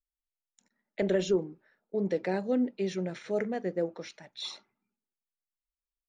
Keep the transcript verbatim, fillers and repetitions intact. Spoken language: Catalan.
En resum, un decàgon és una forma de deu costats.